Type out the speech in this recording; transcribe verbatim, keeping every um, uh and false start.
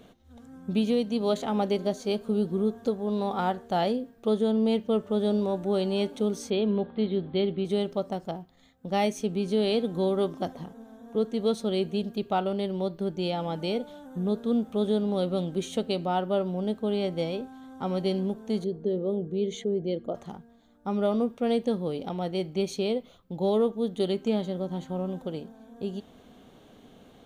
বিজয় দিবস আমাদের কাছে খুবই গুরুত্বপূর্ণ, আর তাই প্রজন্মের পর প্রজন্ম বয়ে নিয়ে চলছে মুক্তিযুদ্ধের বিজয়ের পতাকা, গাইছে বিজয়ের গৌরব গাথা। প্রতি বছর এই দিনটি পালনের মধ্য দিয়ে আমাদের নতুন প্রজন্ম এবং বিশ্বকে বারবার মনে করিয়ে দেয় আমাদের মুক্তিযুদ্ধ এবং বীর শহীদের কথা। আমরা অনুপ্রাণিত হই, আমাদের দেশের গৌরব উজ্জ্বল ইতিহাসের কথা স্মরণ করে এগিয়ে